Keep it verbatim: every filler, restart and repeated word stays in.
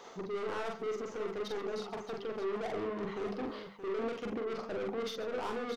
يعني اعرف ناس مثلا ما كانش عندها صحاب فتره طويله قوي من حياتهم ولما كبروا واتخرجوا واشتغلوا عملوا